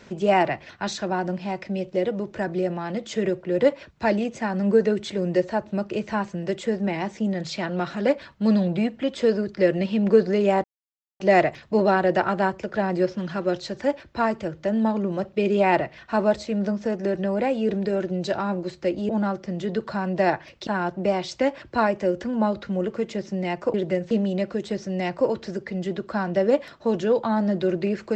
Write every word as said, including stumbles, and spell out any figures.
Diýär. Aşgabatyň häkimetleri bu problemany çörekleri polisiýanyň gödäwçiliginde satmak esasynda çözmäge synanşan mahaly munyň düýpli çözgütlerini hem gözleýär. Bu barada Azatlyk radiosynyň habarçysy paýtagtdan maglumat berýär. Habarçymyzyň sözlerine görä ýygrimi dördünji awgustda on altynjy dükanda saat beşde paýtagtyň Mawtumulu köçesindäki birden Semine köçesindäki otuz ikinji dükanda we Hoca Ana Durdiýew